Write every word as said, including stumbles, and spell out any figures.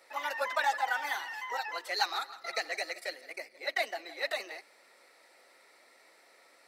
మొన్న కొట్టుబడేస్తారు అన్నయ్య వాళ్ళ చెల్లమ్మా లెక్క లెక్క లెక్క చెల్లి లెక్క ఏటైంది అమ్మ ఏటైంది